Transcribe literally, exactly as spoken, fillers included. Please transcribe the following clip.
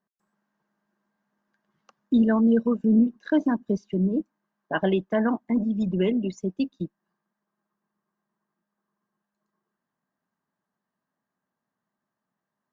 Il en est revenu très impressionné par les talents individuels de cette équipe.